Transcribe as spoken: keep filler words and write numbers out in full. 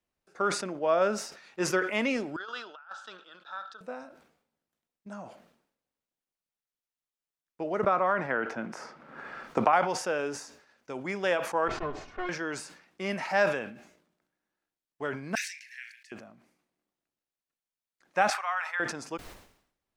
person was, is there any really lasting impact of that? No. But what about our inheritance? The Bible says that we lay up for ourselves treasures in heaven where nothing can happen to them. That's what our inheritance looks like.